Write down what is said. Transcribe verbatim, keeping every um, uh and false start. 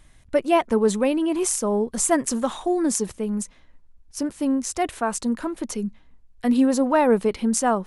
But yet there was reigning in his soul a sense of the wholeness of things, something steadfast and comforting, and he was aware of it himself.